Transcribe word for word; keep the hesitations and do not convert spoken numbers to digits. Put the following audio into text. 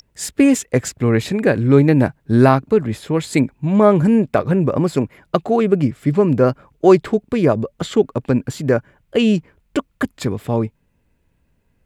Space ꯑꯦꯛꯁꯄ꯭ꯂꯣꯔꯦꯁꯟꯒ ꯂꯣꯏꯅꯅ ꯂꯥꯛꯄ ꯔꯤꯁꯣꯔꯁꯁꯤꯡ ꯃꯥꯡꯍꯟ-ꯇꯥꯛꯍꯟꯕ ꯑꯃꯁꯨꯡ ꯑꯀꯣꯏꯕꯒꯤ ꯐꯤꯚꯝꯗ ꯑꯣꯏꯊꯣꯛꯄ ꯌꯥꯕ ꯑꯁꯣꯛ-ꯑꯄꯟ ꯑꯁꯤꯗ ꯑꯩ ꯇꯨꯀꯠꯆꯕ ꯐꯥꯎꯏ꯫